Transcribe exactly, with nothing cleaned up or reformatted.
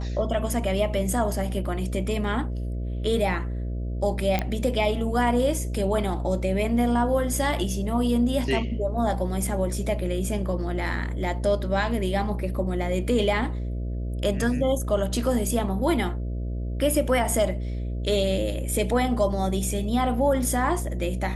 otra cosa que había pensado, sabes que con este tema era, o que, viste que hay lugares que, bueno, o te venden la bolsa y si no, hoy en día está muy Sí, de moda como esa bolsita que le dicen como la, la tote bag, digamos que es como la de tela. ujú, Entonces con los chicos decíamos, bueno, ¿qué se puede hacer? Eh, se pueden como diseñar bolsas de estas